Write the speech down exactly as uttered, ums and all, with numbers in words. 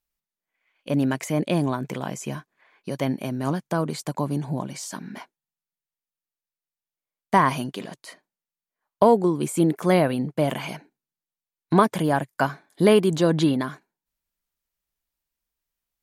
Enimmäkseen englantilaisia, joten emme ole taudista kovin huolissamme. Päähenkilöt. Ogilvy Sinclairin perhe. Matriarkka Lady Georgina.